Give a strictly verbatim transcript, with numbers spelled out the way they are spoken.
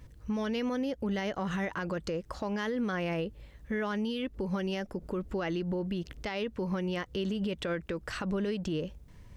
মনে মনে ওলাই অহাৰ আগতে খঙাল মায়াই ৰণীৰ পোহনীয়া কুকুৰ পোৱালি ববীক তাইৰ পোহনীয়া এলিগেটৰটোক খাবলৈ দিয়ে।